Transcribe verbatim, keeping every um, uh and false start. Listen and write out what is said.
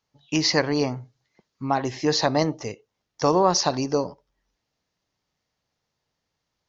y se ríen, maliciosamente. Todo ha salido